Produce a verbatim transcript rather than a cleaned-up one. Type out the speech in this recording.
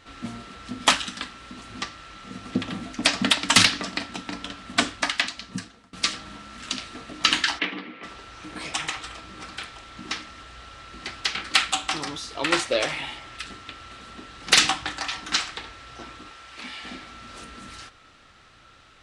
Almost, almost there.